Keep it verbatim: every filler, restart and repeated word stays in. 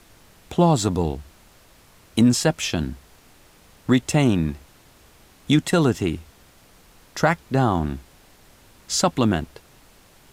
plausible, inception, retain, utility, track down, supplement,